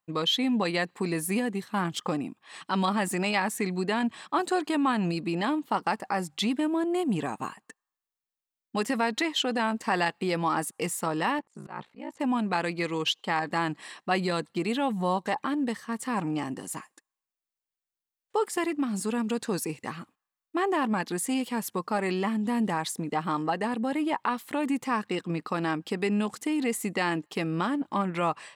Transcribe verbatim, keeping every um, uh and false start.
باشیم باید پول زیادی خرج کنیم. اما هزینه اصیل بودن آنطور که من میبینم فقط از جیب ما نمی رود. متوجه شدم تلقی ما از اصالت ظرفیتمان برای رشد کردن و یادگیری را واقعاً به خطر می اندازد. بگذارید منظورم را توضیح دهم. من در مدرسه کسب و کار لندن درس می دهم و درباره افرادی تحقیق می کنم که به نقطه‌ای رسیدند که من آن را